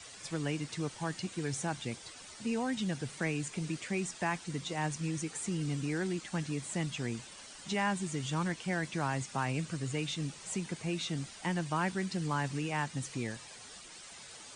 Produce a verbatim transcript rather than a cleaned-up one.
It's related to a particular subject. The origin of the phrase can be traced back to the jazz music scene in the early twentieth century. Jazz is a genre characterized by improvisation, syncopation, and a vibrant and lively atmosphere.